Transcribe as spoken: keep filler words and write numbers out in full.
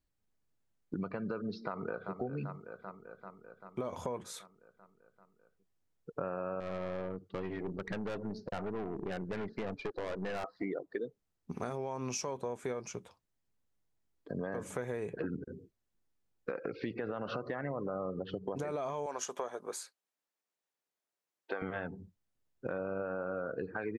المكان ده بنستعمل حكومي؟ لا خالص. آه طيب المكان ده بنستعمله يعني بنعمل فيه أنشطة نلعب فيه أو كده؟ ما هو النشاط اه فيه أنشطة تمام. ترفيهية. ال- في كذا نشاط يعني ولا نشاط لا واحد؟ لا هو نشاط واحد بس. تمام. آه الحاجة